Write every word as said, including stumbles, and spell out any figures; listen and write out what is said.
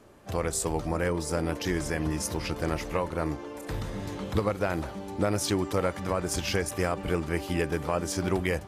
Toresovog Moreuza, na čijoj zemlji slušate naš program. Dobar dan, danas je utorak, dvadeset šesti april dve hiljade dvadeset druge.